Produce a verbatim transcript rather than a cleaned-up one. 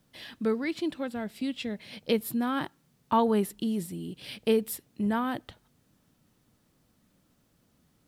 But reaching towards our future, it's not always easy. It's not